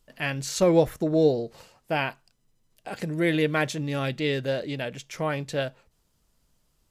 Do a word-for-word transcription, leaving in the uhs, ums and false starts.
and so off the wall that I can really imagine the idea that, you know, just trying to